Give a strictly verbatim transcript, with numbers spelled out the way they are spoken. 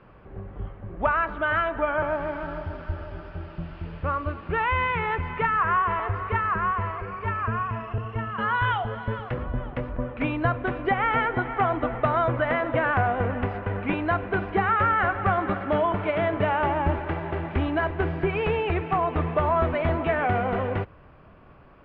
Watch my world from the gray sky, sky, sky, sky. Oh, clean up the desert from the bombs and guns. Clean up the sky from the smoke and dust. Clean up the sea for the boys and girls.